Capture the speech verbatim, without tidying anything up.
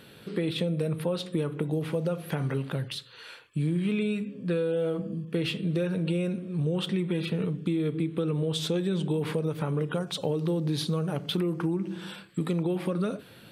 Patient, then first we have to go for the femoral cuts. Usually the patient, then again mostly patient people most surgeons go for the femoral cuts, although this is not absolute rule. You can go for the